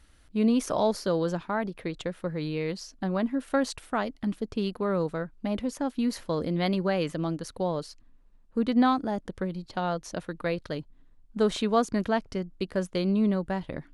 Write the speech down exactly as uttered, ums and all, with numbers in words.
Eunice also was a hardy creature for her years, and when her first fright and fatigue were over, made herself useful in many ways among the squaws, who did not let the pretty child suffer greatly, though she was neglected because they knew no better.